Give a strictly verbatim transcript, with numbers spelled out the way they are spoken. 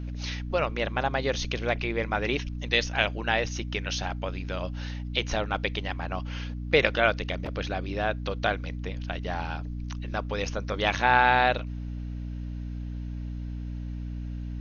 Bueno, mi hermana mayor sí que es verdad que vive en Madrid, entonces alguna vez sí que nos ha podido echar una pequeña mano, pero claro, te cambia pues la vida totalmente, o sea, ya no puedes tanto viajar.